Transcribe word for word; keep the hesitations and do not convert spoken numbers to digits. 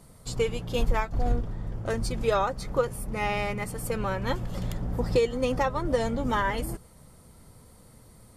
A gente teve que entrar com antibióticos, né, nessa semana, porque ele nem tava andando mais.